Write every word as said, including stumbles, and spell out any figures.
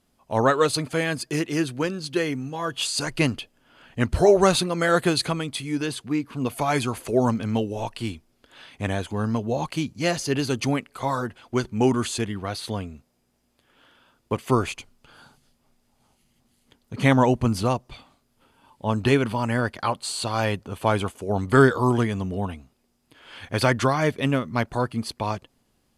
All right, wrestling fans, it is Wednesday, March second, and Pro Wrestling America is coming to you this week from the Pfizer Forum in Milwaukee. And as we're in Milwaukee, yes, it is a joint card with Motor City Wrestling. But first, the camera opens up on David Von Erich outside the Pfizer Forum very early in the morning. As I drive into my parking spot,